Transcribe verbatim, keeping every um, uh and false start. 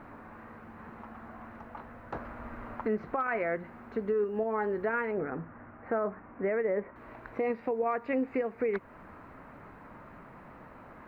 inspired to do more in the dining room. So there it is. Thanks for watching. Feel free to